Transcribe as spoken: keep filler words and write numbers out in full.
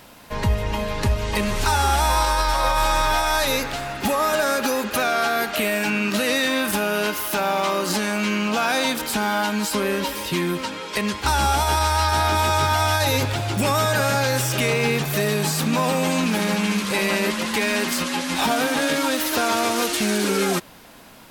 And I wanna go back and live a thousand lifetimes with you. And I wanna escape this moment. It gets harder without you.